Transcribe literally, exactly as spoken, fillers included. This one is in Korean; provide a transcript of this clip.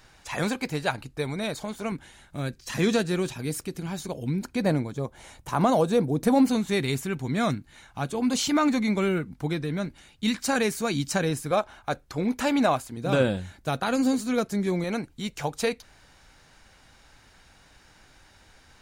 자연스럽게 되지 않기 때문에 선수는 어, 자유자재로 자기 스케이팅을 할 수가 없게 되는 거죠. 다만 어제 모태범 선수의 레이스를 보면 아, 조금 더 희망적인 걸 보게 되면 일 차 레이스와 이 차 레이스가 아, 동타임이 나왔습니다. 네. 자, 다른 선수들 같은 경우에는 이 격차의